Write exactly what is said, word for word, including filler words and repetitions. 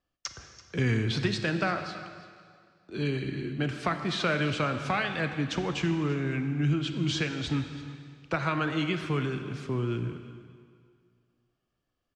Øh, så det er standard. Øh, men faktisk så er det jo så en fejl, at ved toogtyve øh, nyhedsudsendelsen, der har man ikke fået, fået